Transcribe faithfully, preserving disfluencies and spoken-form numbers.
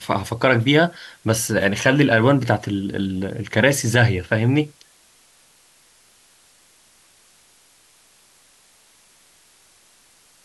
فهفكرك بيها. بس يعني خلي الالوان بتاعت ال... ال... الكراسي زاهيه، فاهمني؟